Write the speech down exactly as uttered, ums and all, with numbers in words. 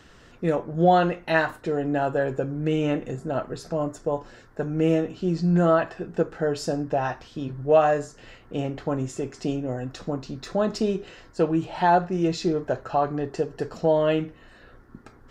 you know, one after another. The man is not responsible. The man, he's not the person that he was in twenty sixteen or in twenty twenty. So we have the issue of the cognitive decline.